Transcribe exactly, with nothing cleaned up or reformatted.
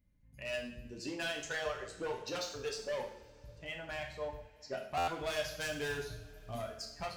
And the Z nine trailer is built just for this boat. Tandem axle, it's got fiberglass fenders, uh, it's custom